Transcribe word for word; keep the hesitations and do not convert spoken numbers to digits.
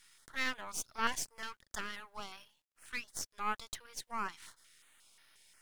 Crandall's last note died away. Fritz nodded to his wife.